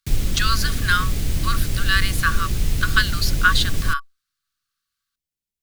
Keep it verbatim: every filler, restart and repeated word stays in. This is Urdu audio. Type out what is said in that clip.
جوزف نام عرف دلارے صاحب تخلص عاشق تھا۔